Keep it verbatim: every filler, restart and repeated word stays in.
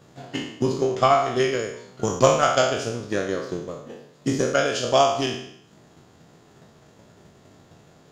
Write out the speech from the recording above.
उसको उठा के ले गए और बमना करके शुरू किया गया उसके ऊपर। इससे पहले शबाब गिल